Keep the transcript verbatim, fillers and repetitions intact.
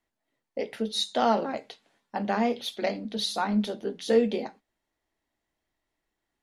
It was starlight, and I explained the signs of the zodiac.